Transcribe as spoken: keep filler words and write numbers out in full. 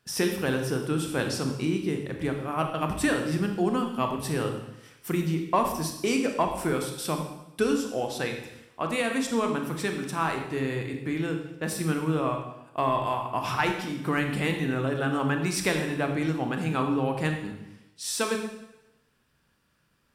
selvrelaterede dødsfald, som ikke bliver rapporteret. De er simpelthen underrapporteret, fordi de oftest ikke opføres som dødsårsag. Og det er hvis nu, at man for eksempel tager et, et billede, lad os sige, man er ude og, og, og, og hike i Grand Canyon eller et eller andet, og man lige skal have det der billede, hvor man hænger ud over kanten, så vil